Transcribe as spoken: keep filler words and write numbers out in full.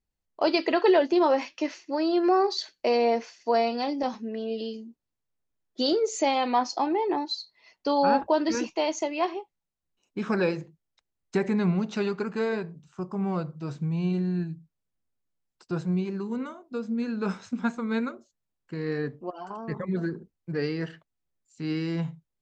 Oye, creo que la última vez que fuimos eh, fue en el dos mil quince más o menos. ¿Tú Ah, cuándo ok. hiciste ese viaje? Híjole, ya tiene mucho. Yo creo que fue como dos mil, dos mil uno, dos mil dos más o menos, que Wow. dejamos de, de ir. Sí.